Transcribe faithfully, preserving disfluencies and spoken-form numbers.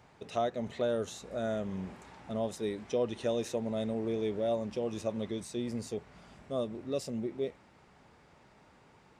attacking players, um, and obviously Georgie Kelly's someone I know really well, and Georgie's having a good season. So, no, listen, we. we